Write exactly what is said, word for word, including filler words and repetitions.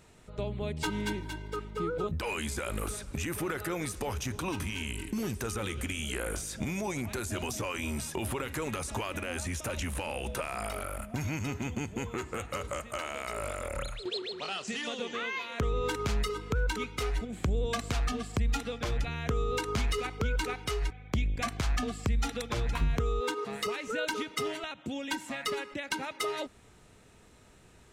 Dois anos de Furacão Esporte Clube. Muitas alegrias, muitas emoções. O Furacão das Quadras está de volta. Brasil! Cima do meu garoto, quica com força. Por cima do meu garoto, quica, quica, quica. Por cima do meu garoto, faz eu de pula, pula e senta até acabar.